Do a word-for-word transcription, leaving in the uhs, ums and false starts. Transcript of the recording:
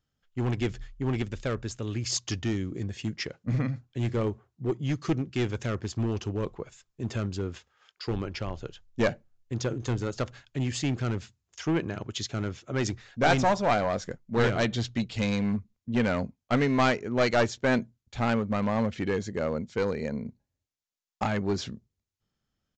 You want to give you want to give the therapist the least to do in the future. Mm-hmm. And you go, well, you couldn't give a therapist more to work with in terms of trauma in childhood. Yeah. In, ter- in terms of that stuff. And you seem kind of through it now, which is kind of amazing. That's I mean, also ayahuasca, where yeah. I just became, you know, I mean, my, like I spent time with my mom a few days ago in Philly, and I was